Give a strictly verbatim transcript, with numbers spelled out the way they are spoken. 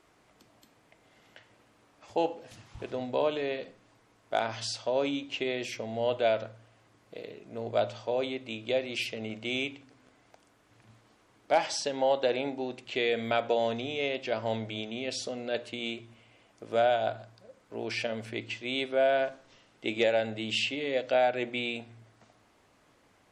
خب به دنبال بحث هایی که شما در نوبت های دیگری شنیدید، بحث ما در این بود که مبانی جهانبینی سنتی و روشنفکری و دگراندیشی غربی